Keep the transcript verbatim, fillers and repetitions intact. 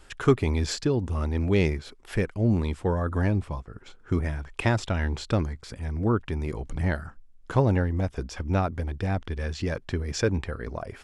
Cooking is still done in ways fit only for our grandfathers, who had cast-iron stomachs and worked in the open air. Culinary methods have not been adapted as yet to a sedentary life.